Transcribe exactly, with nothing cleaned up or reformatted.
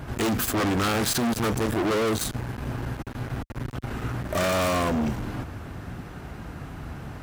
eight forty-nine season, I think it was. Um,